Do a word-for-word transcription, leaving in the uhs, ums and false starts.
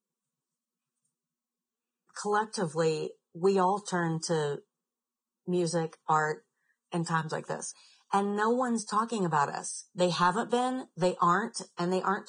collectively, we all turn to music, art, in times like this. And no one's talking about us. They haven't been, they aren't, and they aren't